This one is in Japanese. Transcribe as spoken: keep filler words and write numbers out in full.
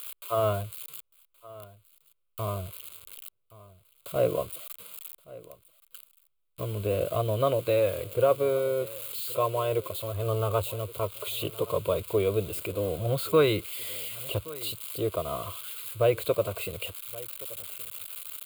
はい。はい。はい。はい。台湾。台湾。なので、あの、なので、グラブ捕まえるか、その辺の流しのタクシーとかバイクを呼ぶんですけど、ものすごいキャッチっていうかな、バイクとかタクシーのキャッチ